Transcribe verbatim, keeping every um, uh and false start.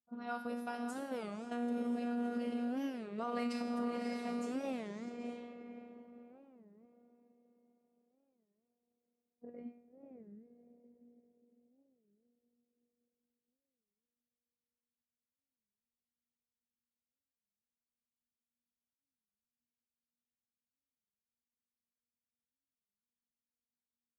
可能要会翻几倍，就是会累，劳累程度也是翻几倍。